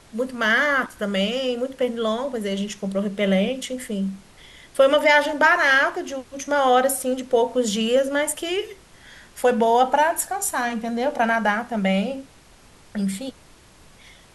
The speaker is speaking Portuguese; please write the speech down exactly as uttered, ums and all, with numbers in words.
Muito mato também, muito pernilongo, mas aí a gente comprou repelente, enfim. Foi uma viagem barata, de última hora, assim, de poucos dias, mas que foi boa para descansar, entendeu? Para nadar também, enfim.